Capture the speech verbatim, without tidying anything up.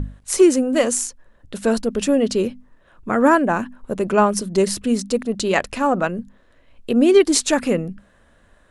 Seizing this, the first opportunity, Miranda, with a glance of displeased dignity at Caliban, immediately struck in.